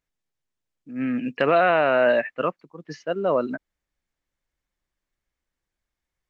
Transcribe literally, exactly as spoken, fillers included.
مم. انت بقى احترفت كرة السلة ولا؟